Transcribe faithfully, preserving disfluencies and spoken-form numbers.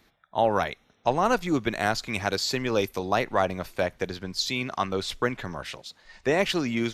Alright, a lot of you have been asking how to simulate the light riding effect that has been seen on those Sprint commercials. They actually use